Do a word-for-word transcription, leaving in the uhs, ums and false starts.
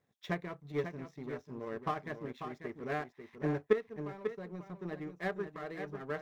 check out the G S N C Wrestling Lawyer podcast. Make sure you stay for that. And the fifth and final segment, something I do every Friday, is my wrestling